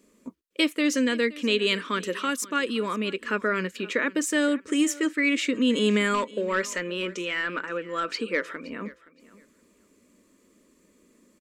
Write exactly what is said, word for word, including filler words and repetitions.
If there's another Canadian haunted hotspot you want me to cover on a future episode, please feel free to shoot me an email or send me a D M. I would love to hear from you.